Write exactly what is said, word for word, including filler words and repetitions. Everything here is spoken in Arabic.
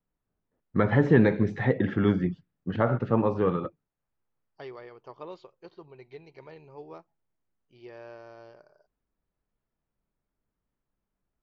ما تحس انك مستحق الفلوس دي. مش عارف انت فاهم قصدي ولا لا. ايوه ايوه، طب خلاص اطلب من الجن كمان ان هو ي...